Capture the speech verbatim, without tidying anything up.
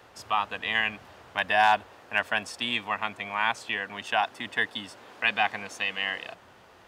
spot that Aaron, my dad, and our friend Steve were hunting last year, and we shot two turkeys right back in the same area.